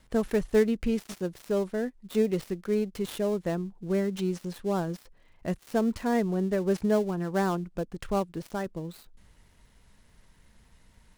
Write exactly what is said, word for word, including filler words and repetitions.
So for thirty pieces of silver, Judas agreed to show them where Jesus was, at some time when there was no one around but the twelve disciples.